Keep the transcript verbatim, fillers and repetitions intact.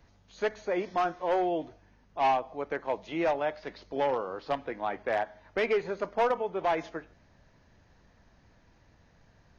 six, eight-month-old, uh, what they're called G L X Explorer or something like that. But in any case, it's a portable device for